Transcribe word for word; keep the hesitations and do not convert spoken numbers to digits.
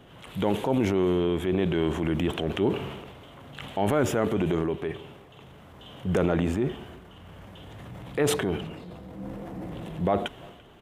Donc, comme je venais de vous le dire tantôt, on va essayer un peu de développer, d'analyser. Est-ce que Bato